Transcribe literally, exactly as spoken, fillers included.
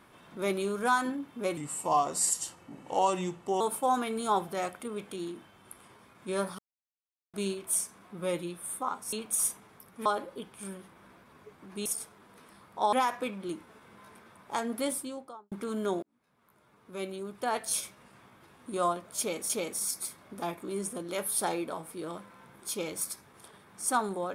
When you run very fast or you perform any of the activity, your heart beats very fast. It's or it beats or rapidly, and this you come to know when you touch your chest. chest. That means the left side of your chest somewhat